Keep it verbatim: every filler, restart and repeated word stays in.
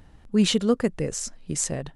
"We should look at this," he said.